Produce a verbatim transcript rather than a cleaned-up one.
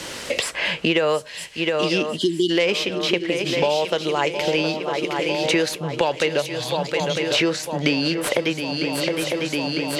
You know, you know, your relationship is more than likely just bobbing up, just needs and it needs and it needs.